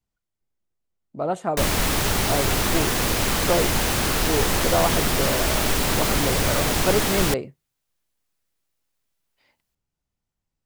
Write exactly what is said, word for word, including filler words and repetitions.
بلاش هبل. ايوه قول. طيب قول كده واحد آه، واحد ليا، واحد فرق اتنين ليا.